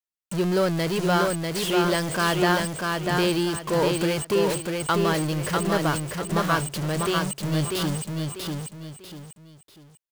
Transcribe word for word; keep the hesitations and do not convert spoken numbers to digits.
ꯌꯨꯝꯂꯣꯟꯅꯔꯤꯕ Shri ꯂꯪꯀꯥꯗ dairy cooperative ꯑꯃ ꯂꯤꯡꯈꯠꯅꯕ ꯃꯍꯥꯛꯀꯤ ꯃꯇꯦꯡ ꯅꯤꯈꯤ꯫